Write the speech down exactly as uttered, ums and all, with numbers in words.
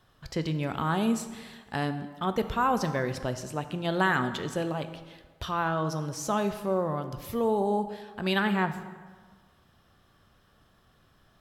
in your eyes? Um, are there piles in various places? Like in your lounge, is there like piles on the sofa or on the floor? I mean, I have